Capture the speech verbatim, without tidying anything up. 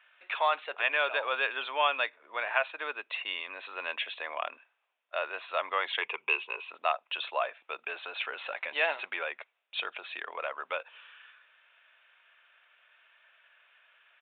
concept. I know that. Well, there's one like when it has to do with a team. This is an interesting one. Uh, this is I'm going straight to business. It's not just life, but business for a second. Yeah. Just to be like surfacey or whatever, but